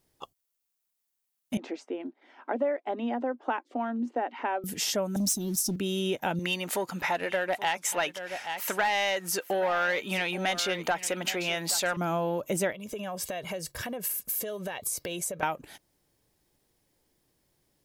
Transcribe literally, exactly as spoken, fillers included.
Interesting. Are there any other platforms that have shown themselves to be a meaningful competitor to X, like Threads, or, you know, you mentioned Doximetry and Sermo. Is there anything else that has kind of filled that space about